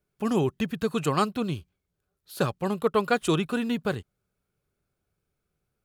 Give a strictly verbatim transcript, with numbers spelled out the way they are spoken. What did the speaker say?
ଆପଣ ଓଟିପି ତାକୁ ଜଣାନ୍ତୁନି । ସେ ଆପଣଙ୍କ ଟଙ୍କା ଚୋରି କରି ନେଇପାରେ ।